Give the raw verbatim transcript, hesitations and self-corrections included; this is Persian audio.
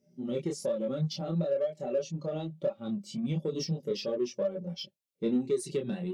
اونایی که سالمن چند برابر تلاش میکنن تا هم تیمی خودشون فشار بهش وارد نشه. یعنی اون کسی که مریض